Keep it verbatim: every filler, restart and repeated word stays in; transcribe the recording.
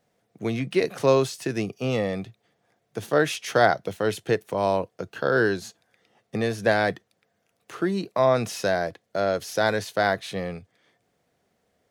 when you get close to the end, the first trap, the first pitfall occurs, and is that pre-onset of satisfaction